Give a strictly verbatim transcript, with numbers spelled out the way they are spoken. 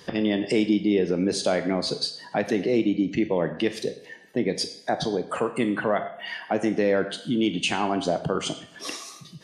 opinion, A D D is a misdiagnosis. I think A D D people are gifted. I think it's absolutely incorrect. I think they are, you need to challenge that person.